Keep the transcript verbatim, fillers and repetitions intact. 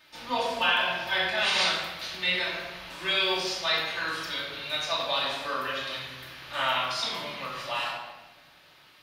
real flat. I kind of want to make a real slight curve to it, and that's how the bodies were originally. Uh, some of them were flat.